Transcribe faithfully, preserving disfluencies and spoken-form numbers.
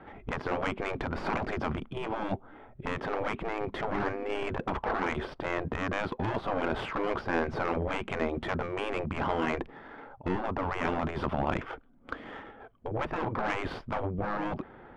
It's an awakening to the subtleties of evil. It's an awakening to our need of Christ. And it is also, in a strong sense, an awakening to the meaning behind all of the realities of life. Without grace, the world